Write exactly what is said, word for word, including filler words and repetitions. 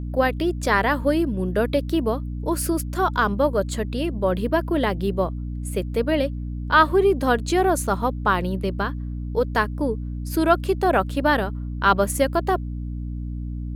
ଶୁକୁଆଟି ଚାରା ହୋଇ ମୁଣ୍ଡ ଟେକିବ ଓ ସୁସ୍ଥ ଆମ୍ବ ଗଛଟିଏ ବଢ଼ିବାକୁ ଲାଗିବ, ସେତେବେଳେ ଆହୁରି ଧୈର୍ଯ୍ୟର ସହ ପାଣି ଦେବା ଓ ତାକୁ ସୁରକ୍ଷିତ ରଖିବାର ଆବଶ୍ୟକତା